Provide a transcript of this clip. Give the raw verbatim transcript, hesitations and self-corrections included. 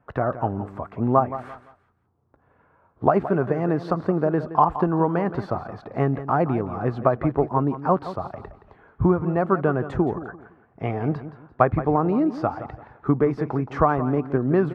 our own fucking life. Life in a van is something that is often romanticized and idealized by people on the outside who have never done a tour, and by people on the inside who basically try and make their mis-